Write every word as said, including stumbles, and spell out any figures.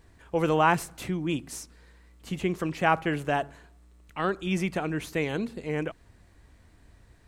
Over the last two weeks, teaching from chapters that aren't easy to understand and